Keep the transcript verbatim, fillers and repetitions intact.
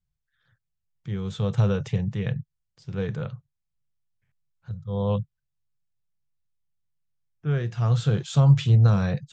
比如说它的甜点之类的，很多。对，糖水、双皮奶、